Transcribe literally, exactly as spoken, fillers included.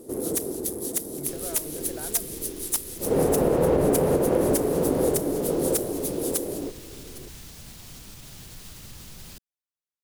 متابع عمدات العالم؟